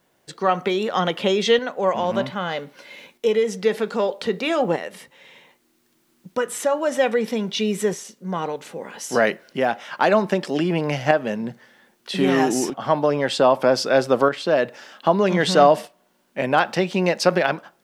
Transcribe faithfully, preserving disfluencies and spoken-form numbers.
grumpy on occasion or all mm-hmm. the time. It is difficult to deal with. But so was everything Jesus modeled for us. Right. Yeah. I don't think leaving heaven to yes. humbling yourself, as as the verse said, humbling mm-hmm. yourself and not taking it something. I'm